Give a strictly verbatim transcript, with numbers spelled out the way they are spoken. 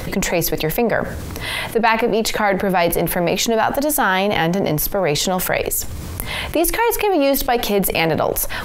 you can trace with your finger. The back of each card provides information about the design and an inspirational phrase. These cards can be used by kids and adults.